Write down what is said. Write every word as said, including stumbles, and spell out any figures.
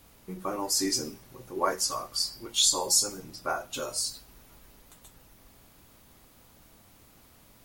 Final season with the White Sox, which saw Simmons bat just.